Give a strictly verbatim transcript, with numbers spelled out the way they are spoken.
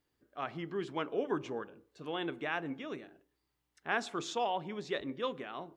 uh, Hebrews went over Jordan to the land of Gad and Gilead. As for Saul, he was yet in Gilgal,